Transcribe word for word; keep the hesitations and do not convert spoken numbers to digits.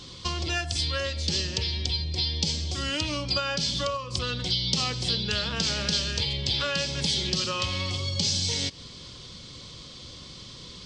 that's raging through my frozen heart tonight. I'm missing you at all.